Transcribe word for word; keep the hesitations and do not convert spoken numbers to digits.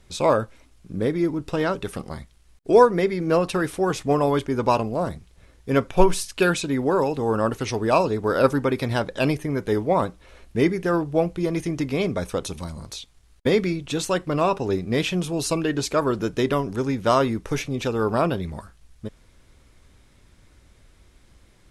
U S S R, maybe it would play out differently. Or maybe military force won't always be the bottom line. In a post-scarcity world or an artificial reality where everybody can have anything that they want, maybe there won't be anything to gain by threats of violence. Maybe, just like Monopoly, nations will someday discover that they don't really value pushing each other around anymore.